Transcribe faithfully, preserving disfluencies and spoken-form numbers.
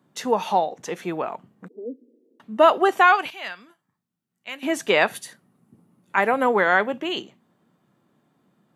to a halt, if you will. Mm-hmm. But without him and his gift, I don't know where I would be.